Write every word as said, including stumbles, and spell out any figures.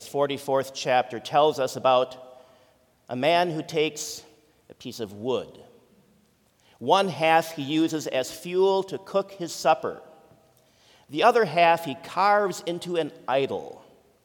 forty-fourth chapter tells us about a man who takes a piece of wood. One half he uses as fuel to cook his supper. The other half he carves into an idol